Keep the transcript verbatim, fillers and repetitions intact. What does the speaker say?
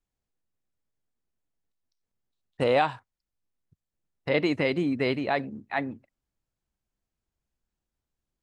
Thế à? Thế thì thế thì thế thì anh anh